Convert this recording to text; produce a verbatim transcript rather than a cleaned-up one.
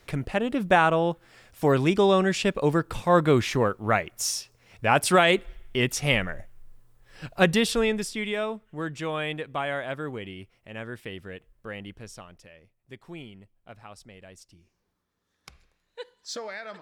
competitive battle for legal ownership over cargo short rights. That's right, it's Hammer. Additionally, in the studio, we're joined by our ever witty and ever favorite Brandy Passante, the queen of house-made iced tea. So, Adam,